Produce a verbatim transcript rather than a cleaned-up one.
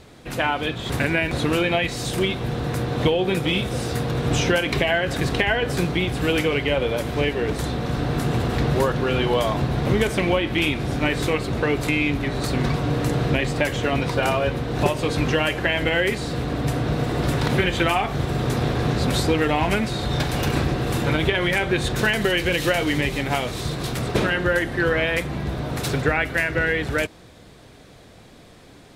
Cabbage, and then some really nice sweet golden beets, shredded carrots, because carrots and beets really go together. That flavor is work really well. And we got some white beans, nice source of protein, gives us some nice texture on the salad. Also some dried cranberries. Finish it off, some slivered almonds. And then again, we have this cranberry vinaigrette we make in-house. Cranberry puree, some dried cranberries, red